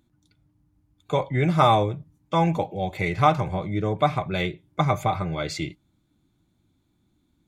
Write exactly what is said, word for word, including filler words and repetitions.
各院校當局和其他同學遇到不合理、不合法行為時